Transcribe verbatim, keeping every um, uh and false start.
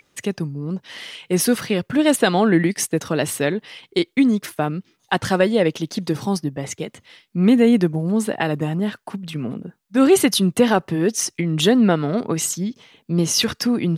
casquettes au monde et s'offrir plus récemment le luxe d'être la seule et unique femme à travailler avec l'équipe de France de basket, médaillée de bronze à la dernière Coupe du Monde. Doris est une thérapeute, une jeune maman aussi, mais surtout une